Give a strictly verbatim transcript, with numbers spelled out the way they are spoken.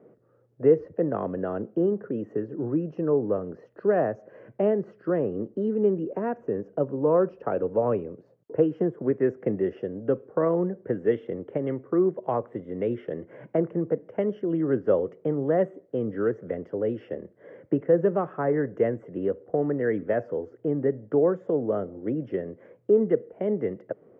This phenomenon increases regional lung stress and strain even in the absence of large tidal volumes. Patients with this condition, the prone position can improve oxygenation and can potentially result in less injurious ventilation. Because of a higher density of pulmonary vessels in the dorsal lung region, independent of